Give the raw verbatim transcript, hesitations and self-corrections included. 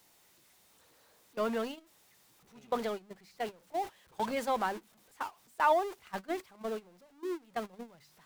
여명이 부주방장으로 있는 그 시장이었고 거기에서 만, 사, 싸온 닭을 장만옥이 보면서 음, 이 닭 너무 맛있다.